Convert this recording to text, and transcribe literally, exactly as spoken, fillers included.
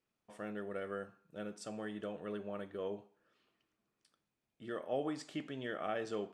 friend or whatever, and it's somewhere you don't really want to go, you're always keeping your eyes open